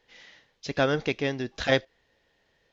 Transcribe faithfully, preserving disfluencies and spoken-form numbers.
C'est quand même quelqu'un de très